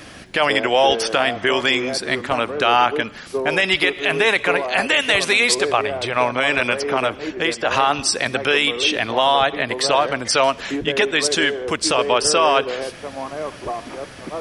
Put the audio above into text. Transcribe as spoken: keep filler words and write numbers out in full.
going into old stained buildings and kind of dark, and, and then you get, and then it kind of, and then there's the Easter Bunny, do you know what I mean? And it's kind of Easter hunts and the beach and light and excitement and so on. You get these two put side by side.